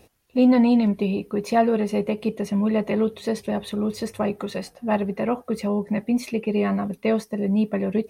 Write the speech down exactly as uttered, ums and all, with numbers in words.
Linn on inimtühi, kuid sealjuures ei tekita see muljet elutusest või absoluutsest vaikusest. Värvide rohkus ja hoogne pintslикiri annavad teostele nii palju rütmi